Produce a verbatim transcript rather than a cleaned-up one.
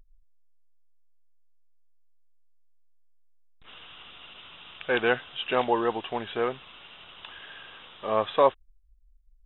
Hey there, it's John Boy Rebel twenty-seven. Uh, saw